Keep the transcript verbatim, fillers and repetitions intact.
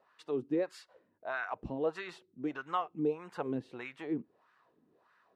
those dates. Uh, apologies, we did not mean to mislead you.